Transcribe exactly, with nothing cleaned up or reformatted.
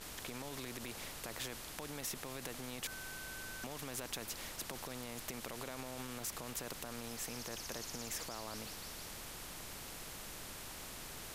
modlitby, takže poďme si povedať niečo. Môžeme začať spokojne s tým programom, s koncertami, s interpretmi, s chválami.